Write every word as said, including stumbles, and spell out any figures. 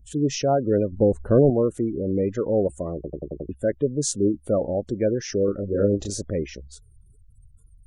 To the chagrin of both Colonel Murphy and Major Oliphant, the effect of the salute fell altogether short of their anticipations.